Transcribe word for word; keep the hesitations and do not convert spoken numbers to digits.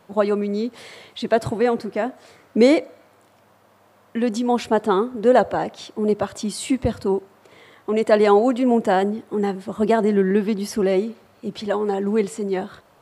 au Royaume-Uni. Je n'ai pas trouvé en tout cas. Mais le dimanche matin de la Pâque, on est parti super tôt. On est allé en haut d'une montagne, on a regardé le lever du soleil, et puis là, on a loué le Seigneur.